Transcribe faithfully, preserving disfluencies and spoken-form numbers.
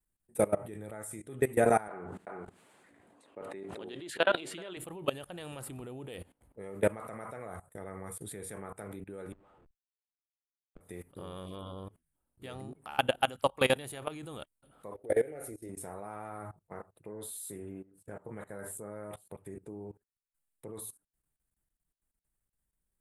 Setiap generasi itu dia jalan seperti itu. Oh, jadi sekarang isinya Liverpool banyak kan yang masih muda-muda ya? Ya udah matang-matang lah, sekarang masuk usia matang di dua puluh lima. Seperti itu. Uh, yang ada ada top playernya siapa gitu nggak? Top player masih si Salah, terus si siapa McAllister seperti itu. Terus